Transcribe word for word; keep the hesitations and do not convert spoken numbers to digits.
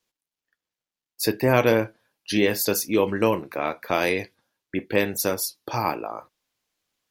Cetere ĝi estas iom longa kaj, mi pensas, pala.